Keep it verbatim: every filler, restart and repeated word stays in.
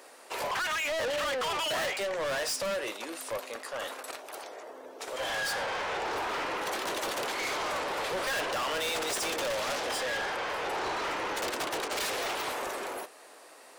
Friendly airstrike on the way! Back in where I started, you fucking cunt. What an asshole. We're kind of dominating this team though, I have to say.